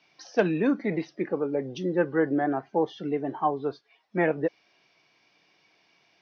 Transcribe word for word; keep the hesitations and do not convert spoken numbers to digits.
Absolutely despicable, like gingerbread men are forced to live in houses made of their